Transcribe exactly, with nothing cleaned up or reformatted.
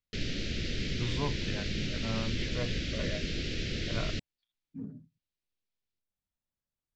بالظبط، يعني انا مش فاهم بقى يعني. انا